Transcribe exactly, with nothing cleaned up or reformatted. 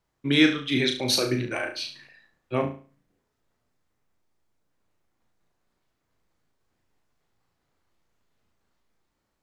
medo de responsabilidade. Então,